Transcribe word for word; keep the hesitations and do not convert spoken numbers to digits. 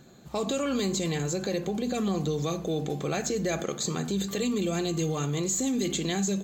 Autorul menționează că Republica Moldova, cu o populație de aproximativ trei milioane de oameni, se învecinează